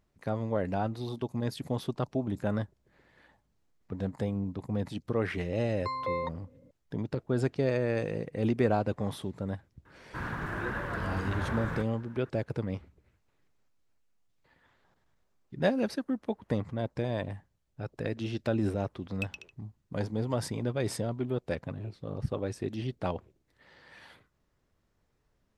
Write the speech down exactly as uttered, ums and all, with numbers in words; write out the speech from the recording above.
ficavam guardados os documentos de consulta pública, né? Por exemplo, tem documento de projeto, tem muita coisa que é, é liberada a consulta, né? Aí a gente mantém uma biblioteca também. E deve, deve ser por pouco tempo, né? Até, até digitalizar tudo, né? Mas mesmo assim ainda vai ser uma biblioteca, né? Só, só vai ser digital.